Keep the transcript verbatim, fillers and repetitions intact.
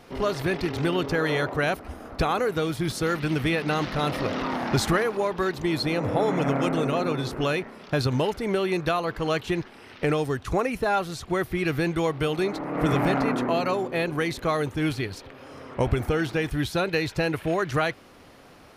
plus vintage military aircraft to honor those who served in the Vietnam conflict. The Strayer Warbirds Museum, home of the Woodland Auto Display, has a multi-million dollar collection and over twenty thousand square feet of indoor buildings for the vintage, auto, and race car enthusiasts. Open Thursday through Sundays, ten to four. Dry